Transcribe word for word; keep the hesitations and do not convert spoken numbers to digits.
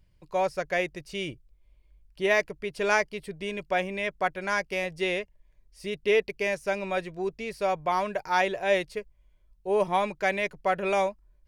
कऽ सकैत छी, किएक पिछला किछु दिन पहिने पटनाकेँ जे सीटेटकेँ सङ्ग मजबूतीसँ बाउन्ड आयल अछि, ओ हम कनेक पढ़लहुँ।